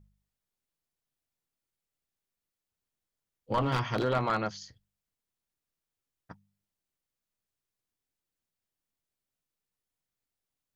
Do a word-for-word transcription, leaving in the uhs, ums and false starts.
وانا هحللها مع نفسي.